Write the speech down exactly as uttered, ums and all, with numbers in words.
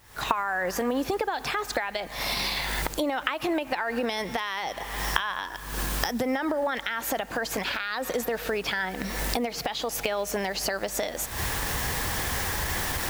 cars. And when you think about TaskRabbit, you know, I can make the argument that uh, the number one asset a person has is their free time and their special skills and their services.